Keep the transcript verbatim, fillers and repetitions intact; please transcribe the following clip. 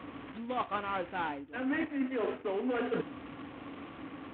Look on our side. And maybe you'll so much